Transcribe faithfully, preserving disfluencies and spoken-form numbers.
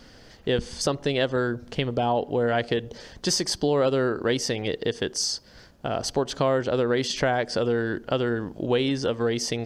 if something ever came about where I could just explore other racing, if it's uh, sports cars, other racetracks, other other ways of racing,